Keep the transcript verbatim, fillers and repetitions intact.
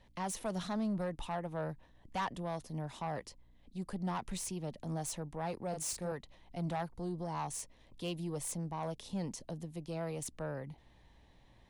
As for the hummingbird part of her, that dwelt in her heart. You could not perceive it unless her bright red skirt and dark blue blouse gave you a symbolic hint of the vagarious bird.